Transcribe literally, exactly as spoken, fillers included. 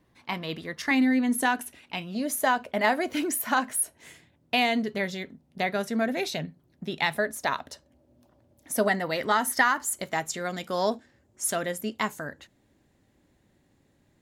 and maybe your trainer even sucks, and you suck, and everything sucks, and there's your there goes your motivation. The effort stopped. So when the weight loss stops, if that's your only goal, so does the effort.